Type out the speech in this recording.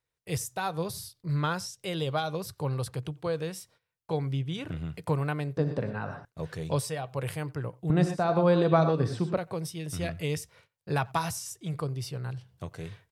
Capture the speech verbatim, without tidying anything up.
estados más elevados con los que tú puedes convivir uh-huh. con una mente entrenada. Okay. O sea, por ejemplo, un estado elevado de supraconsciencia uh-huh. es la paz incondicional. Okay.